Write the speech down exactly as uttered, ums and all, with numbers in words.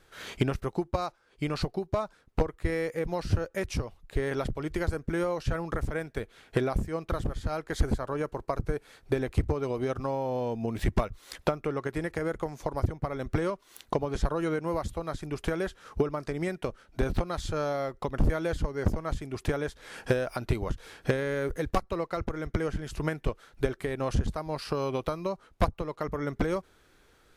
Y nos preocupa y nos ocupa porque hemos hecho que las políticas de empleo sean un referente en la acción transversal que se desarrolla por parte del equipo de gobierno municipal, tanto en lo que tiene que ver con formación para el empleo, como desarrollo de nuevas zonas industriales o el mantenimiento de zonas eh, comerciales o de zonas industriales eh, antiguas. Eh, el Pacto Local por el Empleo es el instrumento del que nos estamos eh, dotando, Pacto Local por el Empleo,